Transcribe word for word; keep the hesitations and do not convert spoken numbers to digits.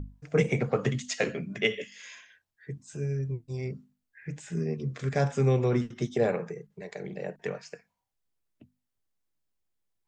プレイができちゃうんで、普通に、普通に部活のノリ的なので、なんかみんなやってましたよ。